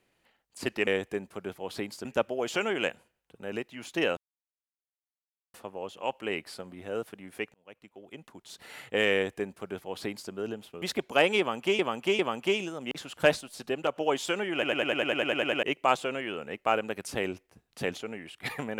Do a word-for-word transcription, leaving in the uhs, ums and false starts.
til dem, den på det vores seneste, der bor i Sønderjylland. Den er lidt justeret fra vores oplæg, som vi havde, fordi vi fik nogle rigtig gode inputs, øh, den på det vores seneste medlemsmøde. Vi skal bringe evangeliet, evangeliet, evangeliet om Jesus Kristus til dem, der bor i Sønderjylland. Ikke bare sønderjyderne, ikke bare dem, der kan tale, tale sønderjysk, men